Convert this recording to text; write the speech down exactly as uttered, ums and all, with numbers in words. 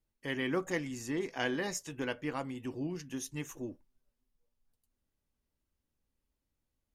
Elle est localisée à l'est de la pyramide rouge de Snéfrou.